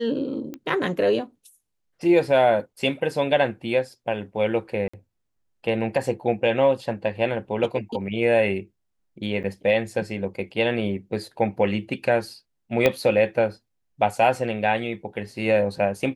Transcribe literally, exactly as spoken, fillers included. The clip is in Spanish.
ganan, creo yo. Sí, o sea, siempre son garantías para el pueblo que, que nunca se cumple, ¿no? Chantajean al pueblo con comida y, y despensas y lo que quieran y pues con políticas muy obsoletas, basadas en engaño y hipocresía. O sea, siempre